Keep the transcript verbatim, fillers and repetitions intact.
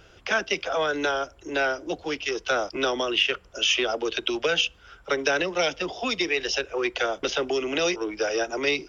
کاتێک ئەوان وەکوی کە تا ناوماڵی شیع بۆتە دوو بەش ڕنگدانە و ڕاستە خۆی دەبێت لەسەر ئەوەی کە مەسەن بۆ نمونەوەی ڕوویدایان ئەمەی